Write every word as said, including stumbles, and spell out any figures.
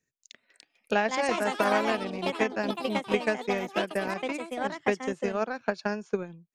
Lasai eta zabalaren hilketan inplikazioa izateagatik espetxe zigorra jasan zuen.